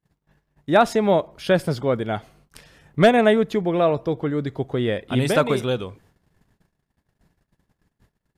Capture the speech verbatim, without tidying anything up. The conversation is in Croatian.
Ja sam imao šesnaest godina. Mene na YouTube gledalo toliko ljudi koliko je. A nisi meni... tako izgledao?